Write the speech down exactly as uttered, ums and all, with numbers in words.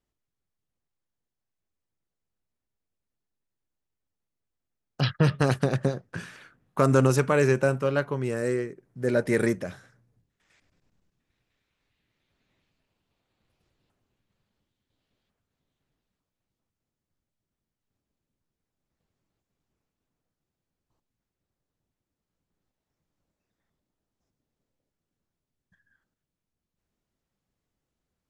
Cuando no se parece tanto a la comida de, de la tierrita.